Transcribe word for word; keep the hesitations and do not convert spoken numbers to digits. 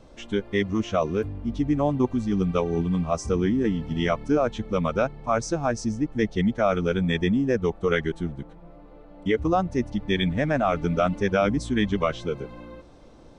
Ebru Şallı, iki bin on dokuz yılında oğlunun hastalığıyla ilgili yaptığı açıklamada, "Pars'ı halsizlik ve kemik ağrıları nedeniyle doktora götürdük. Yapılan tetkiklerin hemen ardından tedavi süreci başladı.